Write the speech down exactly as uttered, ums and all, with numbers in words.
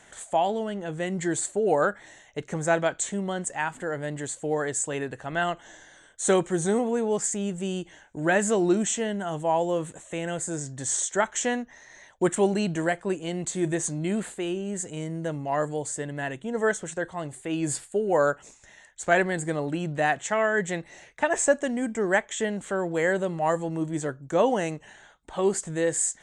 following Avengers four. It comes out about two months after Avengers four is slated to come out. So presumably we'll see the resolution of all of Thanos' destruction, which will lead directly into this new phase in the Marvel Cinematic Universe, which they're calling Phase four. Spider-Man's going to lead that charge and kind of set the new direction for where the Marvel movies are going post this